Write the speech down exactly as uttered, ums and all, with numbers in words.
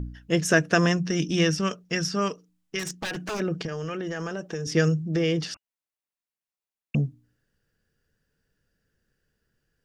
Exactamente, y eso, eso es parte de lo que a uno le llama la atención de ellos.